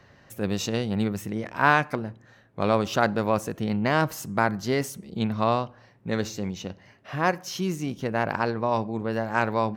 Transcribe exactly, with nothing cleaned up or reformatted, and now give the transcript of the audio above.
بشه، یعنی به وسیله عقل والا شاید به واسطه نفس بر جسم اینها نوشته میشه. هر چیزی که در الواح بود و در ارواح